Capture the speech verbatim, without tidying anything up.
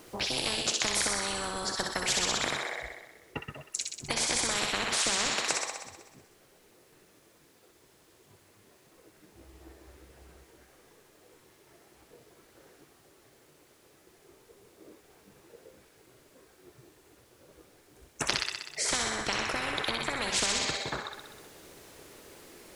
We hlantigan sylwi levels of ocean water. This is my abstract. Some background information.